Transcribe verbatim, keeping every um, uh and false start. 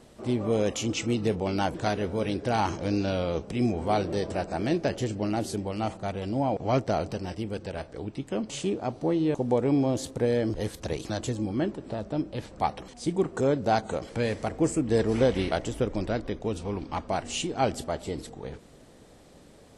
cinci mii de bolnavi care vor intra în primul val de tratament. Acești bolnavi sunt bolnavi care nu au o altă alternativă terapeutică și apoi coborâm spre F trei. În acest moment tratăm F patru. Sigur că dacă pe parcursul derulării acestor contracte cost-volum apar și alți pacienți cu F